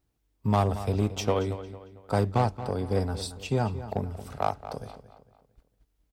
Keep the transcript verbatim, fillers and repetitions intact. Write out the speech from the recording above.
Malfeliĉoj kaj batoj venas ĉiam kun fratoj.